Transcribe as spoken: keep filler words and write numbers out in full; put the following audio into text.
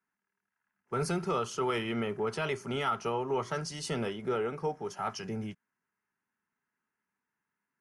文森特是位于美国加利福尼亚州洛杉矶县的一个人口普查指定地区。